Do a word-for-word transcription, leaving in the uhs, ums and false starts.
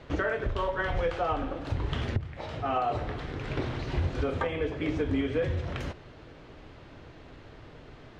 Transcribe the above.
Started the program with um, uh, the famous piece of music.